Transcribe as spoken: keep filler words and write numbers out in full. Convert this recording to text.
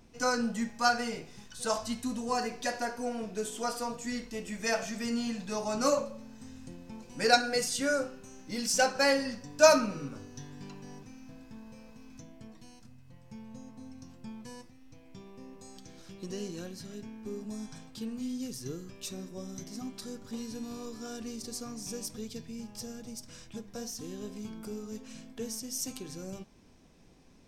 Tonne du pavé, sorti tout droit des catacombes de soixante-huit et du vers juvénile de Renaud. Mesdames, messieurs, il s'appelle Tom. L'idéal serait pour moi qu'il n'y ait aucun roi, des entreprises moralistes sans esprit capitaliste, le passé revigoré de ces séquelles.